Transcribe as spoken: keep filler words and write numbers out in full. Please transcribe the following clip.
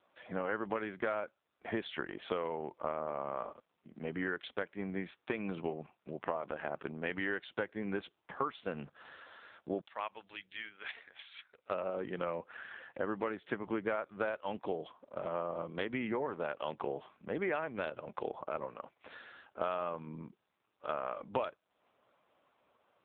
you know, everybody's got history. So uh, maybe you're expecting these things will, will probably happen. Maybe you're expecting this person will probably do this. Uh, you know, everybody's typically got that uncle. Uh, maybe you're that uncle. Maybe I'm that uncle. I don't know. Um, uh, but